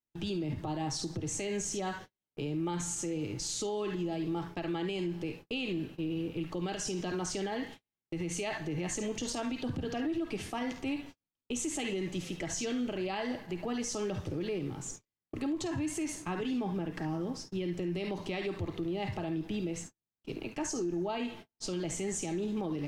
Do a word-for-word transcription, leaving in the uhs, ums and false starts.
pymes para su presencia eh, más eh, sólida y más permanente en eh, el comercio internacional desde, desde hace muchos ámbitos, pero tal vez lo que falte es esa identificación real de cuáles son los problemas. Porque muchas veces abrimos mercados y entendemos que hay oportunidades para MIPYMES, que en el caso de Uruguay son la esencia misma de la